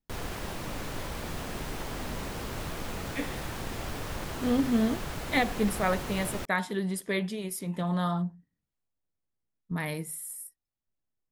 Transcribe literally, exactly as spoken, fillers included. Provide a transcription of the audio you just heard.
Uhum. É, porque eles falam que tem essa taxa do desperdício, então não. Mas